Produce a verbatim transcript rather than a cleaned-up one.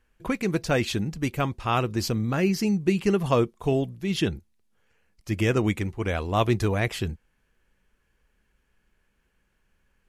A quick invitation to become part of this amazing beacon of hope called Vision. Together we can put our love into action.